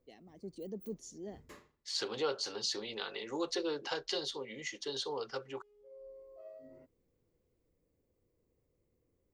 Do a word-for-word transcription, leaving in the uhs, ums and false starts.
年嘛，就觉得不值。什么叫只能使用一两年？如果这个他赠送允许赠送了，他不就